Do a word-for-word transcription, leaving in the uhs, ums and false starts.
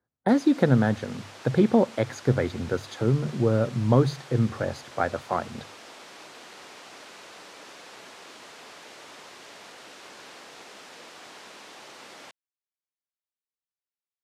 As you can imagine, the people excavating this tomb were most impressed by the find.